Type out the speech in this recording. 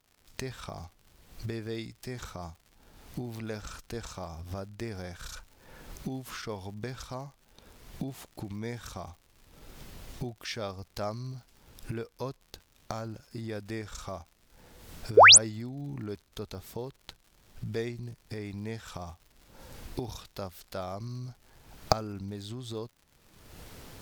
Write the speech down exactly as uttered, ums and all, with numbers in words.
תך בביתך ובלכתך בדרך ובשוכבך ובקומך וקשרתם לאות על ידיך והיו לטוטפות בין עיניך וכתבתם על מזוזות